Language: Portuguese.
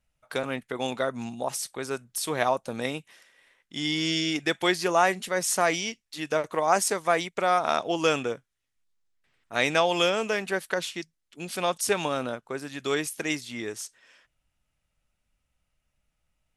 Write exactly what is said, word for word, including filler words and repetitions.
bacana, a gente pegou um lugar, nossa, coisa surreal também. E depois de lá a gente vai sair de, da Croácia, vai ir para Holanda. Aí na Holanda a gente vai ficar acho que um final de semana, coisa de dois, três dias.